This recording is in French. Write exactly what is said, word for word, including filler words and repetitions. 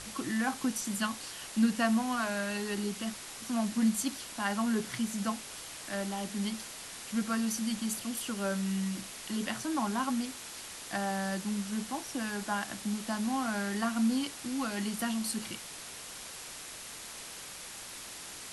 leur quotidien, notamment euh, les personnes en politique, par exemple le président euh, de la République. Je me pose aussi des questions sur euh, les personnes dans l'armée. Euh, donc je pense euh, par, notamment euh, l'armée ou euh, les agents secrets.